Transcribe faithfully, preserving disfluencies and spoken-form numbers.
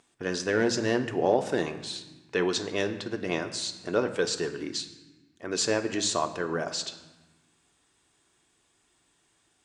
But as there is an end to all things, there was an end to the dance and other festivities, and the savages sought their rest.